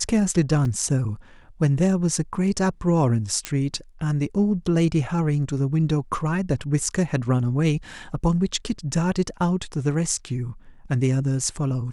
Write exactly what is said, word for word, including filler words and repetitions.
scarcely done so, when there was a great uproar in the street, and the old lady hurrying to the window cried that Whisker had run away, upon which Kit darted out to the rescue, and the others followed.